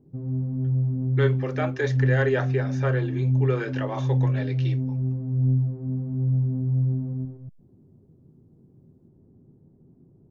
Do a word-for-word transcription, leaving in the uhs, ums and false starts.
Lo importante es crear y afianzar el vínculo de trabajo con el equipo.